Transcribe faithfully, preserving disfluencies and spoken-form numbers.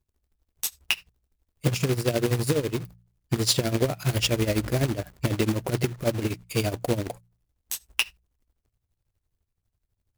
Enshozi za Rwenzori nizishangwa aha nsharo ya Uganda na Democratic Republic eya Congo.